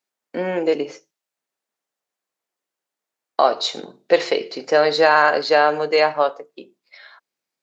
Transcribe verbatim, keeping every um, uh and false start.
Hum, delícia. Ótimo, perfeito. Então já já mudei a rota aqui.